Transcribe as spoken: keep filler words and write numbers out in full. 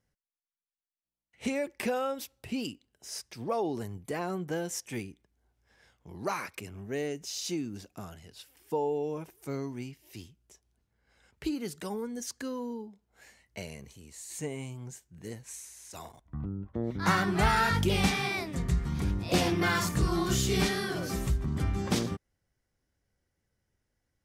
Here comes Pete, strolling down the street, rocking red shoes on his four furry feet. Pete is going to school, and he sings this song. I'm rocking in my school shoes.